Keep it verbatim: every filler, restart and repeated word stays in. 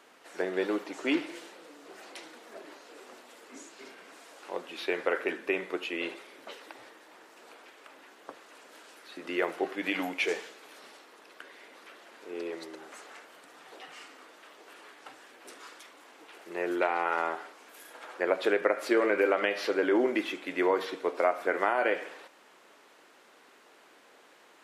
Benvenuti qui. Oggi sembra che il tempo ci, ci dia un po' più di luce. E, nella, nella celebrazione della messa delle undici, chi di voi si potrà fermare